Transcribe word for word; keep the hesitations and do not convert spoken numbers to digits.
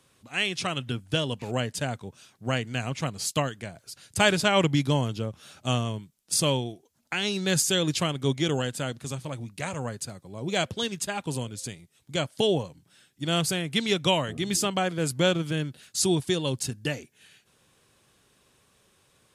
I ain't trying to develop a right tackle right now. I'm trying to start guys. Titus Howard will be gone, Joe. Um, so I ain't necessarily trying to go get a right tackle because I feel like we got a right tackle. Like, we got plenty of tackles on this team. We got four of them. You know what I'm saying? Give me a guard. Give me somebody that's better than Su'a-Filo today.